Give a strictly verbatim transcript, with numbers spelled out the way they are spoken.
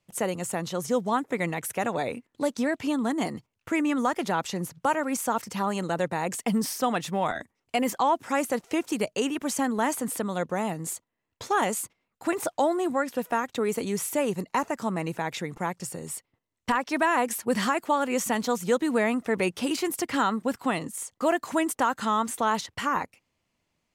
Jet-setting essentials you'll want for your next getaway, like European linen, premium luggage options, buttery soft Italian leather bags, and so much more. And is all priced at fifty to eighty percent less than similar brands. Plus, Quince only works with factories that use safe and ethical manufacturing practices. Pack your bags with high-quality essentials you'll be wearing for vacations to come with Quince. Go to quince dot com slash pack